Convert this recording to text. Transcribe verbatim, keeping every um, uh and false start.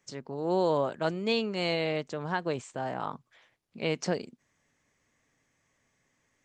가지고 러닝을 좀 하고 있어요. 예, 저